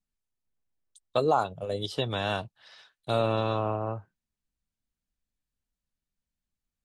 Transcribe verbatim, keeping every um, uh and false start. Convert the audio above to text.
ฝรั่งอะไรอย่างงี้ใช่ไหมเออ